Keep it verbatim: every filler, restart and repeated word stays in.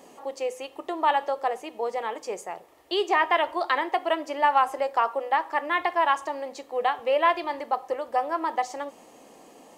చేసి కుటుంబాలతో కలిసి భోజనాలు చేశారు. ఈ జాతరకు అనంతపురం జిల్లా వాసులే కాకుండా కర్ణాటక రాష్ట్రం నుంచి కూడా వేలాది మంది భక్తులు గంగమ్మ దర్శనం